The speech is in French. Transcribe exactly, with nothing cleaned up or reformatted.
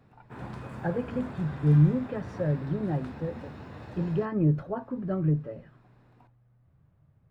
Avec l'équipe de Newcastle United, il gagne trois Coupes d'Angleterre.